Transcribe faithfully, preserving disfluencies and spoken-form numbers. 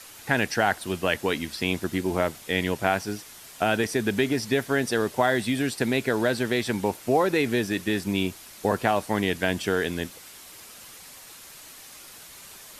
kind of tracks with like what you've seen for people who have annual passes. Uh, they said the biggest difference, it requires users to make a reservation before they visit Disney or California Adventure in the